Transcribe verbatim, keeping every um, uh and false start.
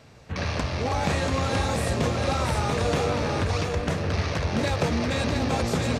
Why anyone else in the bother? Never meant much to